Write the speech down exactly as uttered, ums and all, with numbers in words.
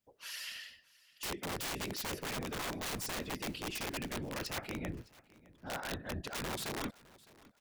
Do you, do you think South went with the wrong mindset? Do you think he should have been a bit more attacking? And uh, and, and also.